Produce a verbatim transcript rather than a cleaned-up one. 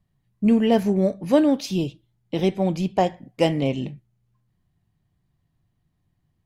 Nous l'avouons volontiers, répondit Paganel.